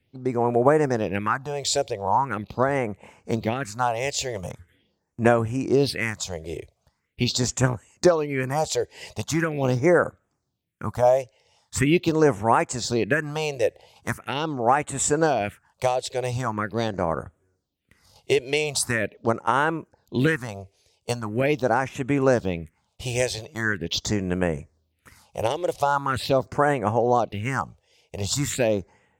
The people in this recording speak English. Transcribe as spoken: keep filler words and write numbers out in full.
You'd be going, well, wait a minute. Am I doing something wrong? I'm praying and God's not answering me. No, he is answering you. He's just tell, telling you an answer that you don't want to hear. Okay? So you can live righteously. It doesn't mean that if I'm righteous enough, God's going to heal my granddaughter. It means that when I'm living in the way that I should be living, he has an ear that's tuned to me. And I'm going to find myself praying a whole lot to him. And as you say,